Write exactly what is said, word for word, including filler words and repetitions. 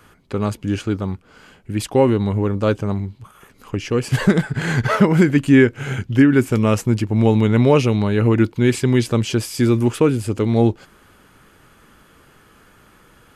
До нас підійшли там військові, ми говоримо, дайте нам хоч щось. Вони такі дивляться нас, ну, типу, мол, ми не можемо. Я говорю, ну, якщо ми там зараз всі за двохсот, то, мол,